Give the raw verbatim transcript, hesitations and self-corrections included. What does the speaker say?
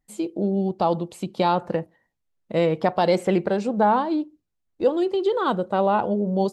o tal do psiquiatra é, que aparece ali para ajudar e eu não entendi nada, tá lá o moço